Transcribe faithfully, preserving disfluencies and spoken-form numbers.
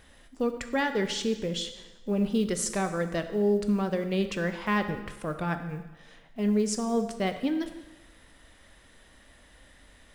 looked rather sheepish when he discovered that Old Mother Nature hadn't forgotten, and resolved that in the